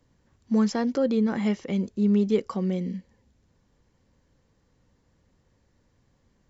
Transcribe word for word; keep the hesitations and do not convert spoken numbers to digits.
Monsanto did not have an immediate comment